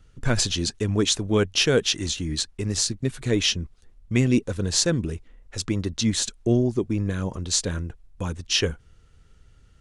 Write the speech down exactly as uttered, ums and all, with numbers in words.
passages in which the word church is used in the signification merely of an assembly has been deduced all that we now understand by the church.